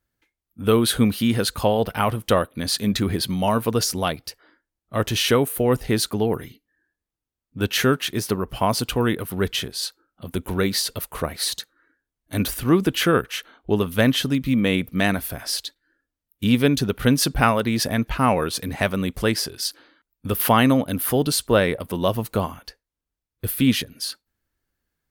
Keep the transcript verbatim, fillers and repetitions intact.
Those whom he has called out of darkness into his marvelous light are to show forth his glory. The church is the repository of riches, of the grace of Christ, and through the church will eventually be made manifest, even to the principalities and powers in heavenly places, the final and full display of the love of God. Ephesians